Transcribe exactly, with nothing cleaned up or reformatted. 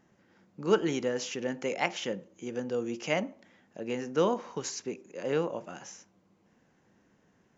good leaders shouldn't take action, even though we can, against those who speak ill of us